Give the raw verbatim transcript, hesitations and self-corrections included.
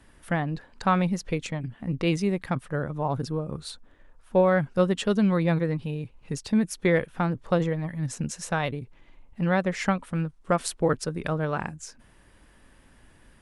friend, Tommy his patron, and Daisy the comforter of all his woes. For, though the children were younger than he, his timid spirit found a pleasure in their innocent society, and rather shrunk from the rough sports of the elder lads.